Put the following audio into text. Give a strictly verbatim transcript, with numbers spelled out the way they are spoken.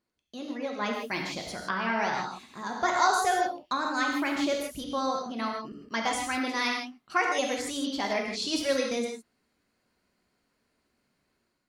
in real life friendships, or I R L, uh, but also online friendships. People, you know, my best friend and I hardly ever see each other because she's really busy.